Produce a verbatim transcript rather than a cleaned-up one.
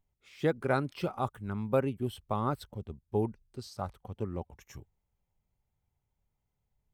شے گرَٛنٛد چھُ اَکھ نَمبر یُس پانژھ کھوتہٕ بۆڈ تہٕ ستھَ کھوتہٕ لوکُٹ چھُ۔